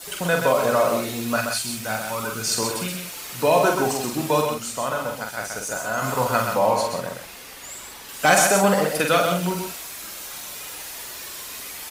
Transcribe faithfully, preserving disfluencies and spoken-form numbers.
تونه با ارائه این محصول در قالب صوتی باب گفتگو با دوستان متخصص امر رو هم باز کنه. قصدمون ابتدا این بود